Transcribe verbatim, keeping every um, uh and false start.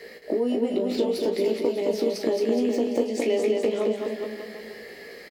کوئی بھی دوسرا اس تکلیف کو محسوس کر ہی نہیں سکتا جس لیول پہ ہم